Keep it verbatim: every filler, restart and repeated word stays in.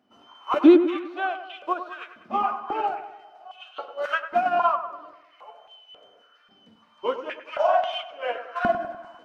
Keep set, push it, hot, push. Push it down. Push it, push it.